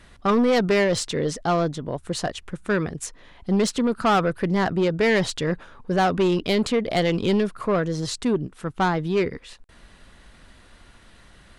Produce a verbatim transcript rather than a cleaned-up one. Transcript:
Only a barrister is eligible for such preferments, and Mister Micawber could not be a barrister without being entered at an Inn of Court as a student for five years.